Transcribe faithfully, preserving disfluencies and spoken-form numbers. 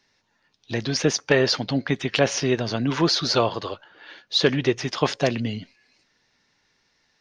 Les deux espèces ont donc été classées dans un nouveau sous-ordre, celui des tétrophthalmées.